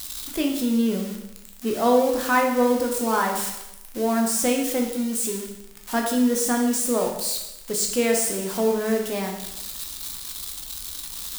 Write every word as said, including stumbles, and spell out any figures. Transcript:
I think he knew. The old high road of life, worn safe and easy, hugging the sunny slopes, would scarcely hold her again.